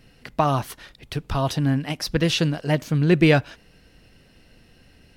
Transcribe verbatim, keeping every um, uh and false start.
Bath, who took part in an expedition that led from Libya